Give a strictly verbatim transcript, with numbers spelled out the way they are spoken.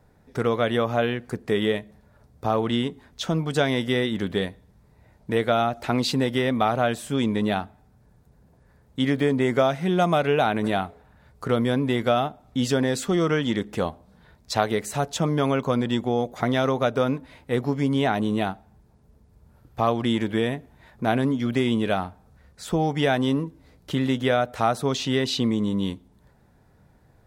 들어가려 할 그때에 바울이 천부장에게 이르되 내가 당신에게 말할 수 있느냐? 이르되 네가 헬라 말을 아느냐? 그러면 네가 이전에 소요를 일으켜 자객 사천 명을 거느리고 광야로 가던 애굽인이 아니냐? 바울이 이르되 나는 유대인이라 소읍이 아닌 길리기아 다소시의 시민이니